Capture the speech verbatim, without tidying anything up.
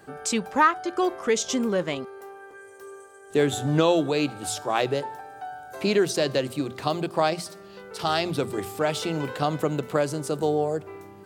to practical Christian living. There's no way to describe it. Peter said that if you would come to Christ, times of refreshing would come from the presence of the Lord.